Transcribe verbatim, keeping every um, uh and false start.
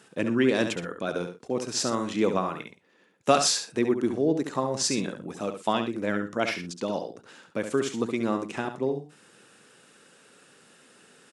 and re-enter by the Porta San Giovanni. Thus, they would behold the Colosseum without finding their impressions dulled, by first looking on the Capitol,